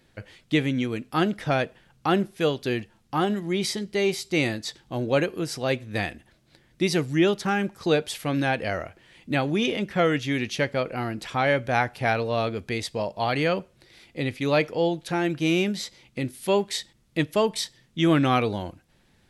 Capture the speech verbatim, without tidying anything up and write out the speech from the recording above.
giving you an uncut, unfiltered, unrecent day stance on what it was like then. These are real-time clips from that era. Now, we encourage you to check out our entire back catalog of baseball audio. And if you like old-time games, and folks, and folks, you are not alone.